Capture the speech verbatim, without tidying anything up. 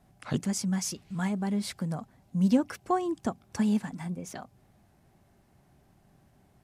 はい、糸島市前原宿の魅力ポイントといえば何でしょう？